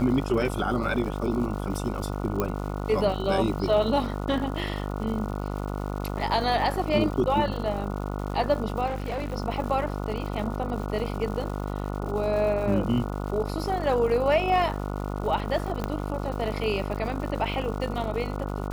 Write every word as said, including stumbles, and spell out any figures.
مية روايه في العالم، انا قاري حوالي منهم خمسين او ستين روايه. ايه ده؟ الله ما شاء الله. انا للاسف يعني موضوع الادب مش بقرا فيه قوي، بس بحب اقرا في التاريخ، يعني مهتمه بالتاريخ جدا و... وخصوصا لو روايه واحداثها بتدور في فتره تاريخيه، فكمان بتبقى حلو، بتجمع ما بين انت